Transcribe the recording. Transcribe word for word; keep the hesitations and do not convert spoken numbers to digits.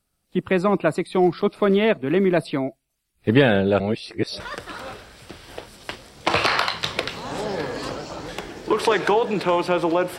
qui présente la section chaude-fonnière de l'émulation. Eh bien, là, oui, c'est ça. Looks like Golden Toes has a lead